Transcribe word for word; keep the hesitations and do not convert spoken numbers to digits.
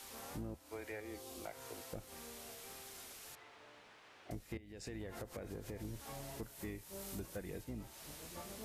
no podría vivir con la culpa. Aunque ella sería capaz de hacerlo porque lo estaría haciendo.